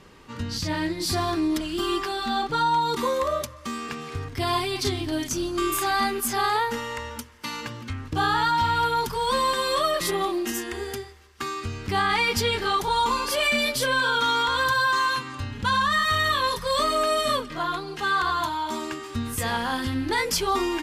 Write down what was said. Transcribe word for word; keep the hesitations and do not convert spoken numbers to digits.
山上立个宝谷，盖这个金灿灿，宝谷中子盖这个红军车，宝谷棒棒，咱们穷